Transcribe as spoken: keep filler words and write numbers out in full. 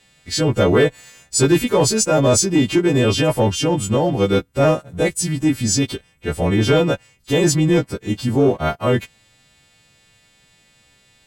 Ici, Outaouais. Ce défi consiste à amasser des cubes énergie en fonction du nombre de temps d'activité physique que font les jeunes. quinze minutes équivaut à un